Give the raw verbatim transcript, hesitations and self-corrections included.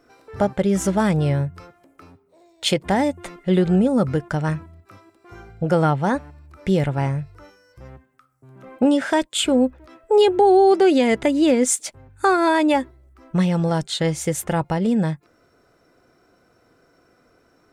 по призванию. Читает Людмила Быкова. Глава первая. «Не хочу, не буду я это есть, Аня!» Моя младшая сестра Полина